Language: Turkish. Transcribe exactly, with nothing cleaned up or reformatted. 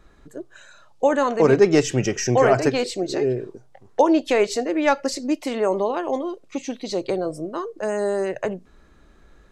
Oradan da Oraya bir, da geçmeyecek çünkü oraya artık... geçmeyecek. E... on iki ay içinde bir yaklaşık bir trilyon dolar onu küçültecek en azından. Ee, hani